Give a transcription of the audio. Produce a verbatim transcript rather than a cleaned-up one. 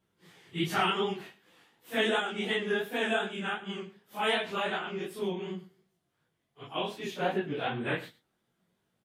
Die Tarnung, Felle an die Hände, Felle an die Nacken, Feierkleider angezogen und ausgestattet mit einem Recht